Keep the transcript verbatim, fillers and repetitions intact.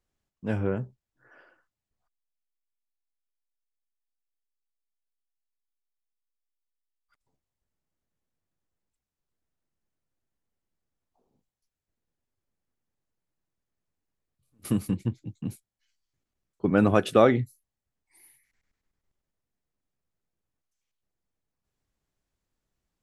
Aham. Comendo hot dog?